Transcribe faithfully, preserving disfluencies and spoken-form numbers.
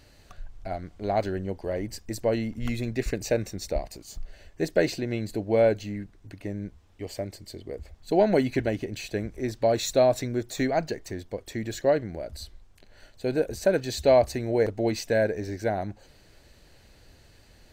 um, ladder in your grades is by using different sentence starters. This basically means the word you begin your sentences with. So one way you could make it interesting is by starting with two adjectives, but two describing words. So that instead of just starting with "the boy stared at his exam,"